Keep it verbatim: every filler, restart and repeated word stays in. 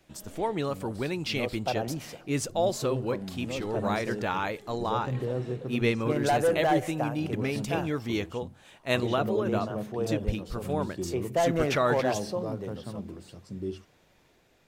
The formula for winning championships is also what keeps your ride or die alive. eBay Motors has everything you need to maintain your vehicle and level it up to peak performance. Superchargers.